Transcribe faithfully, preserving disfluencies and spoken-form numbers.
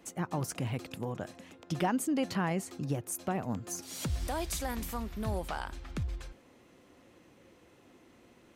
als er ausgeheckt wurde. Die ganzen Details jetzt bei uns. Deutschlandfunk Nova.